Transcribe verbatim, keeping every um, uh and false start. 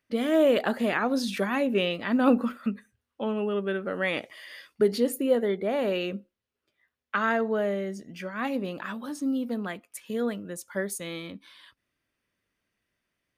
Day. Okay, I was driving. I know I'm going on on a little bit of a rant, but just the other day, I was driving. I wasn't even like tailing this person.